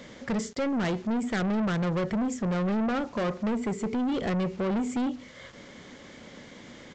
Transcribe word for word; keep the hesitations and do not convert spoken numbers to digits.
Christian વ્હાઇટની સામે માનવવધની સુનાવણીમાં કોર્ટને CCTV અને policy